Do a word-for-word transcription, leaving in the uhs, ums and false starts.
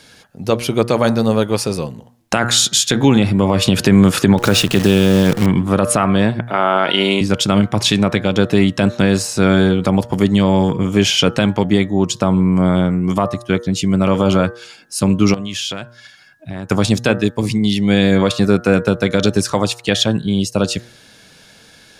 do przygotowań do nowego sezonu. Tak, szczególnie chyba właśnie w tym, w tym okresie, kiedy wracamy a, i zaczynamy patrzeć na te gadżety i tętno jest tam odpowiednio wyższe, tempo biegu, czy tam waty, które kręcimy na rowerze są dużo niższe, to właśnie wtedy powinniśmy właśnie te, te, te, te gadżety schować w kieszeń i starać się